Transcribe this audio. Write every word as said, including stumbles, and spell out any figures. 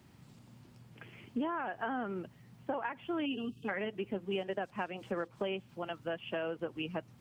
Yeah, um, so actually it started because we ended up having to replace one of the shows that we had